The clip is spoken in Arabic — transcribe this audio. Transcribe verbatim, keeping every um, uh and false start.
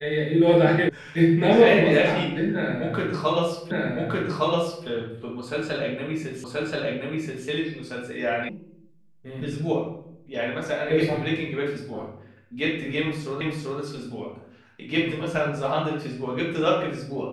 هي ايه الوضع هنا؟ انما تخيل يا بص اخي، ممكن عندنا. تخلص ممكن تخلص في في مسلسل اجنبي سلسله مسلسل اجنبي سلسله مسلسل يعني في مم. اسبوع. يعني مثلا انا ايوه جبت صح. بريكنج باد في اسبوع، جبت جيم اوف ثرونز في اسبوع، جبت مثلا ذا هاندرد في اسبوع، جبت دارك في اسبوع.